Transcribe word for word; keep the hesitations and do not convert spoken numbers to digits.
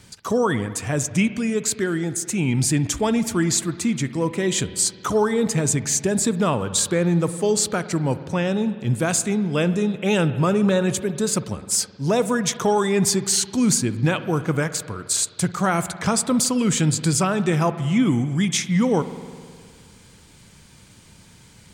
Corient has deeply experienced teams in twenty-three strategic locations. Corient has extensive knowledge spanning the full spectrum of planning, investing, lending, and money management disciplines. Leverage Corient's exclusive network of experts to craft custom solutions designed to help you reach your